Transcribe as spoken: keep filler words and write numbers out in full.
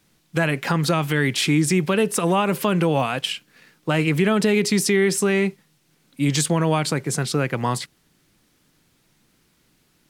that it comes off very cheesy, but it's a lot of fun to watch. Like, if you don't take it too seriously, you just want to watch, like, essentially like a monster.